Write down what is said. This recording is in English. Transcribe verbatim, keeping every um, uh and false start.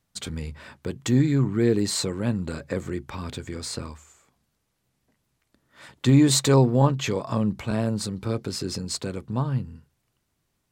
to me, but do you really surrender every part of yourself? Do you still want your own plans and purposes instead of mine?